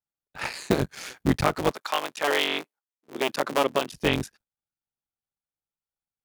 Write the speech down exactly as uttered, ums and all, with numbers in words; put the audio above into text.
We talk about the commentary, we're gonna talk about a bunch of things.